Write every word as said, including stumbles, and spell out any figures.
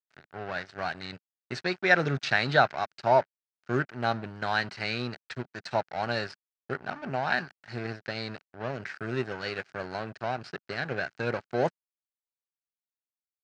always writing in. This week we had a little change up up top. Group number nineteen took the top honours. Group number nine, who has been well and truly the leader for a long time, slipped down to about third or fourth.